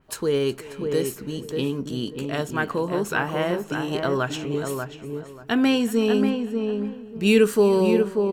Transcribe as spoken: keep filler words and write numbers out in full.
Twig, Twig This Week in Geek. Geek. As my co-host, I have the illustrious, illustrious, amazing, amazing, beautiful, beautiful,